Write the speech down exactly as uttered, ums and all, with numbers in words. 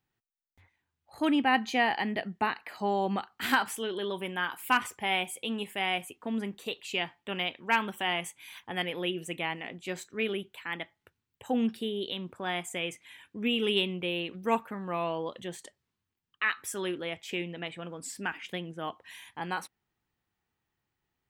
Honey Badger and Back Home, absolutely loving that. Fast pace, in your face, it comes and kicks you, doesn't it, round the face, and then it leaves again. Just really kind of punky in places, really indie, rock and roll, just absolutely a tune that makes you want to go and smash things up, and that's